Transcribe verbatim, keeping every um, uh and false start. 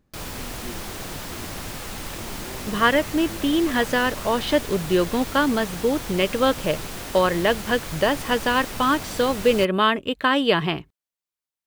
भारत में तीन हज़ार औषध उद्योगों का मजबूत नेटवर्क है और लगभग दस हज़ार पाँच सौ विनिर्माण इकाइयाँ हैं।